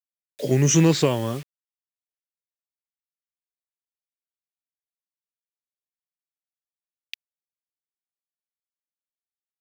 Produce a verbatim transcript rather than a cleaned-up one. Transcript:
Konusu nasıl ama?